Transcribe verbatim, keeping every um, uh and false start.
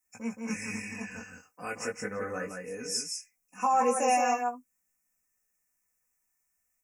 Entrepreneur life is hard as hell.